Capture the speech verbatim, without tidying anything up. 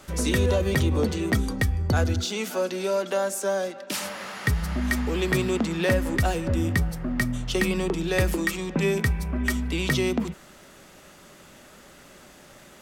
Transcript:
See that biggie body, I the chief for the other side. Only me know the level I did. Sure you know the level you did. D J put